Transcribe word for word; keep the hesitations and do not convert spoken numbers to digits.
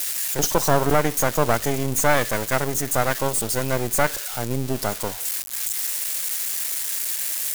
Eusko Jaurlaritzako bakegintza eta elkarbizitzarako zuzendaritzak agindutako.